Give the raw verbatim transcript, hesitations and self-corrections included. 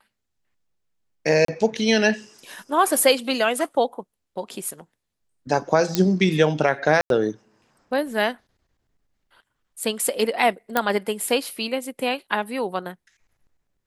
É pouquinho, né? Nossa, seis bilhões é pouco. Pouquíssimo. Dá quase um bilhão pra cada, ué. Pois é. Sem ser- ele, é, não, mas ele tem seis filhas e tem a, a viúva, né?